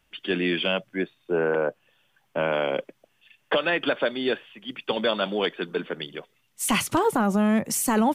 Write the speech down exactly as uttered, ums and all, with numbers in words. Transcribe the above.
puis que les gens puissent euh, euh, connaître la famille Astigui puis tomber en amour avec cette belle famille-là. Ça se passe dans un salon